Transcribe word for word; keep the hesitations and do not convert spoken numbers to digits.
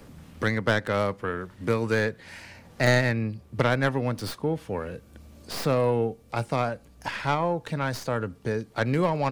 bring it back up or build it. And but I never went to school for it. So I thought, how can I start a bit? I knew I wanted